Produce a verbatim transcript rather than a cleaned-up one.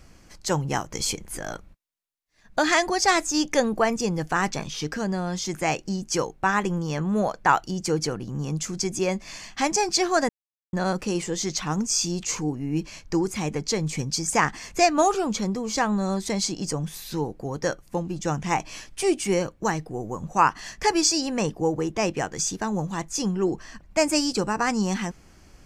重要的选择。而韩国炸鸡更关键的发展时刻呢，是在一九八零年末到一九九零年初之间。韩战之后的呢，可以说是长期处于独裁的政权之下，在某种程度上呢，算是一种锁国的封闭状态，拒绝外国文化，特别是以美国为代表的西方文化进入。但在一九八八年韩